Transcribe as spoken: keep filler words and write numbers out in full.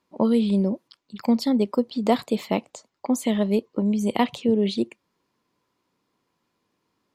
Originaux, il contient des copies d'artefacts conservés au musée archéologique